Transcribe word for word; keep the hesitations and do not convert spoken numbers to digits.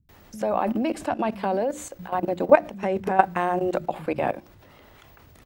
So I've mixed up my colours. I'm going to wet the paper and off we go.